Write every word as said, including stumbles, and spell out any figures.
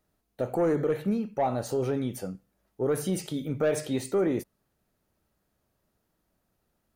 Такої брехні, пане Солженіцин, у російській імперській історії